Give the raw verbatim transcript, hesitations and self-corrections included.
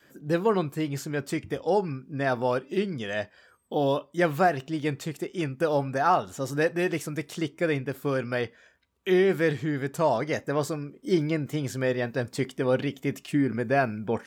Det var någonting som jag tyckte om när jag var yngre. Och jag verkligen tyckte inte om det alls. Alltså det, det, liksom, det klickade inte för mig överhuvudtaget. Det var som ingenting som jag egentligen tyckte var riktigt kul med den, bort